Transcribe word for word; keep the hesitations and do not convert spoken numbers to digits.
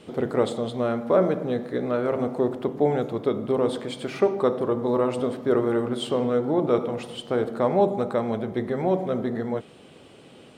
Прекрасно знаем памятник, и, наверное, кое-кто помнит вот этот дурацкий стишок, который был рожден в первые революционные годы, о том, что стоит комод, на комоде бегемот, на бегемоте